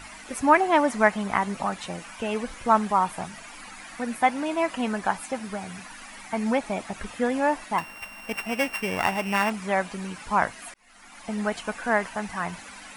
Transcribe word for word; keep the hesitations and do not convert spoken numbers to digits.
This morning I was working at an orchard, gay with plum blossom, when suddenly there came a gust of wind, and with it a peculiar effect that hitherto I had not observed in these parts, and which recurred from time to time.